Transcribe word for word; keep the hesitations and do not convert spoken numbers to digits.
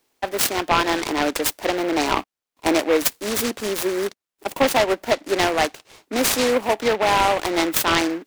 have the stamp on them, and I would just put them in the mail. And it was easy peasy. Of course, I would put, you know, like, miss you, hope you're well, and then sign